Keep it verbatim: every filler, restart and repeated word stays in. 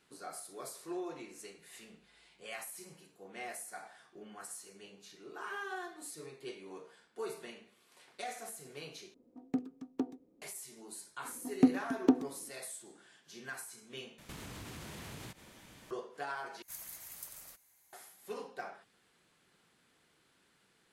as suas flores, enfim. É assim que começa uma semente lá no seu interior. Pois bem, essa semente, pudéssemos acelerar o processo de nascimento, brotar de fruta,